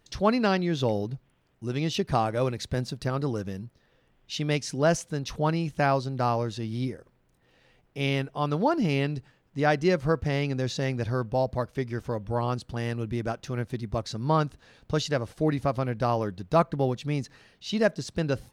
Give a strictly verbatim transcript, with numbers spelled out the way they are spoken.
twenty-nine years old, living in Chicago, an expensive town to live in. She makes less than twenty thousand dollars a year. And on the one hand, the idea of her paying, and they're saying that her ballpark figure for a bronze plan would be about two hundred fifty bucks a month. Plus she'd have a four thousand five hundred dollars deductible, which means she'd have to spend a